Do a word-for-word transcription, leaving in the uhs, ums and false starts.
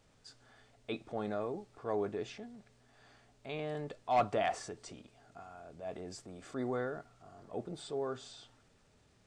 eight point oh Pro Edition, and Audacity. Uh, that is the freeware, um, open source